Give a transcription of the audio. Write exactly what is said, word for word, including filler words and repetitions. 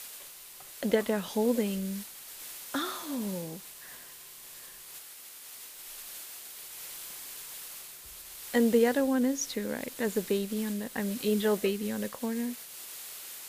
that they're holding. Oh. And the other one is too, right? There's a baby on the, I mean, angel baby on the corner.